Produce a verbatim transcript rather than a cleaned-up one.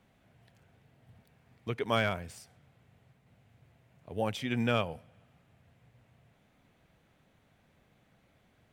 Look at my eyes. I want you to know